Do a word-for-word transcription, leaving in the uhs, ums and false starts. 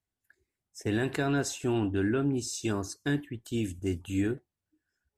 C'est l'incarnation de l'omniscience intuitive des dieux,